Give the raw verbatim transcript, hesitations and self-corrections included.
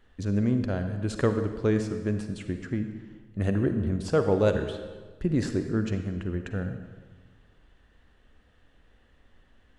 In the meantime, had discovered the place of Vincent's retreat, and had written him several letters, piteously urging him to return.